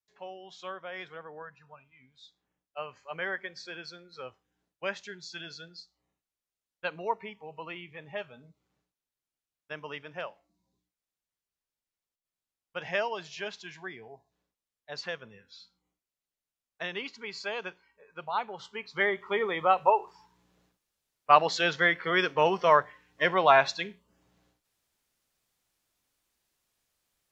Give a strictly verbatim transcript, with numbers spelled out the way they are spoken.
polls, surveys, whatever words you want to use, of American citizens, of Western citizens, that more people believe in heaven than believe in hell. But hell is just as real as heaven is. And it needs to be said that the Bible speaks very clearly about both. The Bible says very clearly that both are everlasting.